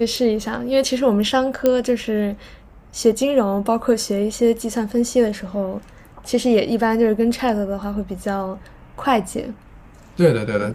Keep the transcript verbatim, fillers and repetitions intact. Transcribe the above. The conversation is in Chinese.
试一下，因为其实我们商科就是学金融，包括学一些计算分析的时候，其实也一般就是跟 Chat 的话会比较快捷。对的对的，